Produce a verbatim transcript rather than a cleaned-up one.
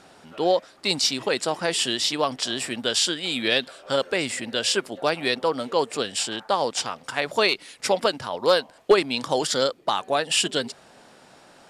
多定期会召开时，希望质询的市议员和被询的市府官员都能够准时到场开会，充分讨论，为民喉舌，把关市政。